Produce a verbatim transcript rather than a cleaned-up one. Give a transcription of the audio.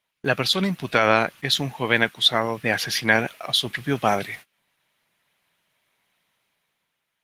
La persona imputada es un joven acusado de asesinar a su propio padre.